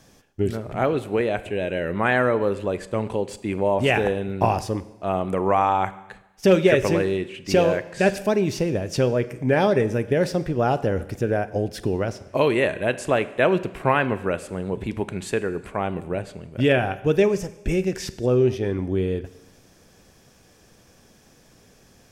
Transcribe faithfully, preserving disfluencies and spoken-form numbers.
No, I was way after that era. My era was like Stone Cold Steve Austin. Yeah, awesome. Um, The Rock. So yeah, Triple so, H, D X. So that's funny you say that. So like nowadays, like there are some people out there who consider that old school wrestling. Oh yeah, that's like that was the prime of wrestling. What people consider the prime of wrestling. Back yeah, then. Well, there was a big explosion with